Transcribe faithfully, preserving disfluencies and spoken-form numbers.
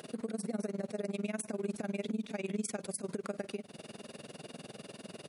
typu rozwiązań na terenie miasta. Ulica Miernicza i Lisa to są tylko takie